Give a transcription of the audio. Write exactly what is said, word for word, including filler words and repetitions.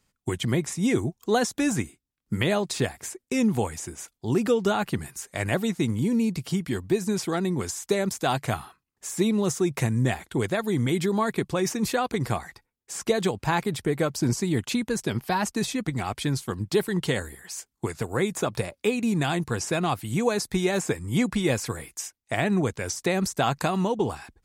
which makes you less busy. Mail checks, invoices, legal documents, and everything you need to keep your business running with Stamps dot com. Seamlessly connect with every major marketplace and shopping cart. Schedule package pickups and see your cheapest and fastest shipping options from different carriers, with rates up to eighty-nine percent off U S P S and U P S rates. And with the Stamps dot com mobile app,